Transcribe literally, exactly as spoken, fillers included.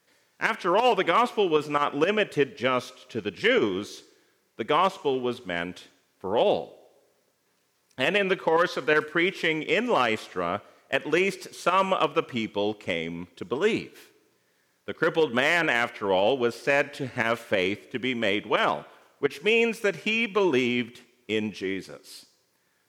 After all, the gospel was not limited just to the Jews. The gospel was meant for all. And in the course of their preaching in Lystra, at least some of the people came to believe. The crippled man, after all, was said to have faith to be made well, which means that he believed in Jesus.